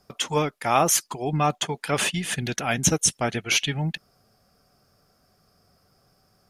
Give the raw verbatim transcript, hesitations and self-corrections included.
Temperatur-Gaschromatographie findet Einsatz bei der Bestimmung